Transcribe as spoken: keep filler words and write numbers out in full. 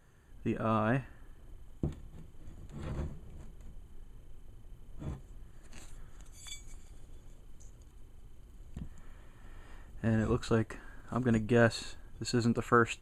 the eye. And it looks like, I'm gonna guess this isn't the first